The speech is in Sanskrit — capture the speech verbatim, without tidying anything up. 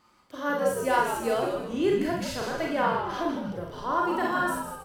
उत्पादस्यास्य दीर्घक्षमतया अहं प्रभावितः अस्मि।